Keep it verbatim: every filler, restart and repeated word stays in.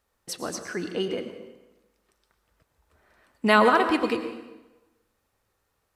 was created. Now, a lot of people get